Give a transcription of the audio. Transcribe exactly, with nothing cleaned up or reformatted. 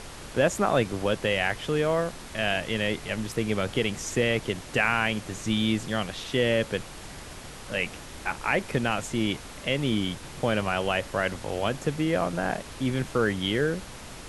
that's not like what they actually are. Uh, you know, I'm just thinking about getting sick and dying, disease, and you're on a ship, and like I could not see any point in my life where I'd want to be on that, even for a year.